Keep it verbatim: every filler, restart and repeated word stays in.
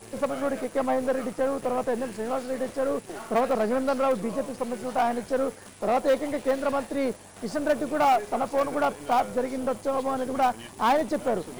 సంబంధించిన కేకే మహేందర్ రెడ్డి ఇచ్చారు, తర్వాత ఎన్ఎం శ్రీనివాస్ రెడ్డి ఇచ్చారు, తర్వాత రఘునందన్ రావు బీజేపీకి సంబంధించిన ఆయన ఇచ్చారు, తర్వాత ఏకంగా కేంద్ర మంత్రి కిషన్ రెడ్డి కూడా తన ఫోన్ కూడా ట్యాప్ జరిగిందొచ్చామో అనేది కూడా ఆయన చెప్పారు.